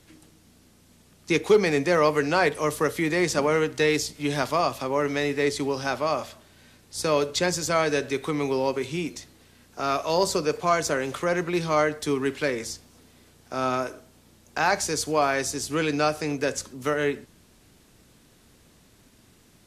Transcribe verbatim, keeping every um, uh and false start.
the equipment in there overnight or for a few days, however days you have off, however many days you will have off. So chances are that the equipment will overheat. Uh, also, the parts are incredibly hard to replace. Uh, access-wise, it's really nothing that's very